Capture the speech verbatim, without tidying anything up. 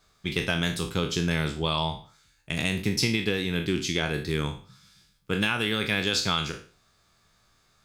We get that mental coach in there as well, and continue to, you know, do what you got to do. But now that you're looking at Jessica Andrade,